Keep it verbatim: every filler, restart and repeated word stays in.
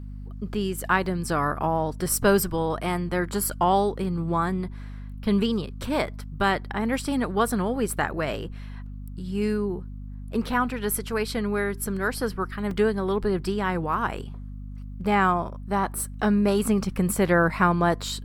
these items are all disposable and they're just all in one convenient kit. But I understand it wasn't always that way. You encountered a situation where some nurses were kind of doing a little bit of D I Y. Now, that's amazing to consider how much